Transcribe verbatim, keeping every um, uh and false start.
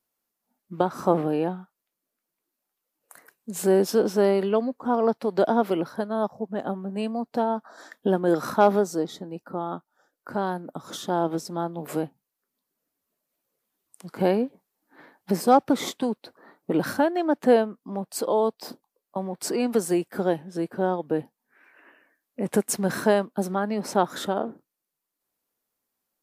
בחוויה. זה, זה, זה לא מוכר לתודעה, ולכן אנחנו מאמנים אותה למרחב הזה שנקרא כאן, עכשיו, הזמן הווה. אוקיי? וזו הפשטות. ולכן אם אתם מוצאות או מוצאים, וזה יקרה, זה יקרה הרבה, את עצמכם, אז מה אני עושה עכשיו?